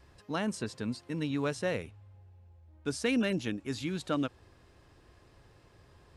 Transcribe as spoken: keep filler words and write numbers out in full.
Land Systems in the U S A. The same engine is used on the